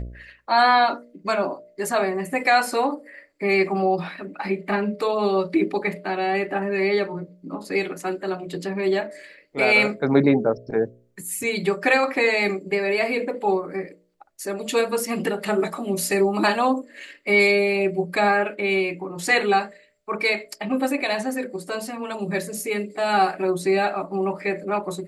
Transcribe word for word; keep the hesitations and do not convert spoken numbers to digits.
Ah, bueno, ya saben, en este caso, eh, como hay tanto tipo que estará detrás de ella, porque no sé, resalta la muchacha es bella, Claro, eh, es muy linda, sí. sí, yo creo que deberías irte por eh, hacer mucho énfasis en tratarla como un ser humano, eh, buscar eh, conocerla, porque es muy fácil que en esas circunstancias una mujer se sienta reducida a un objeto, ¿no? Por su